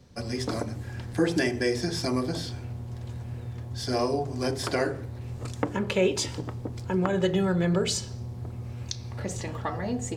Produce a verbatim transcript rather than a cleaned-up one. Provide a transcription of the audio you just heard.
At least on a first name basis, some of us. So let's start. I'm Kate. I'm one of the newer members. Kristen Crumray,